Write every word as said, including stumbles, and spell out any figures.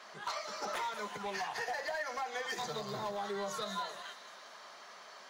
Subhanakumullah. Ẹ jẹ́ ìwọ̀n Nabi sallallahu alaihi wasallam.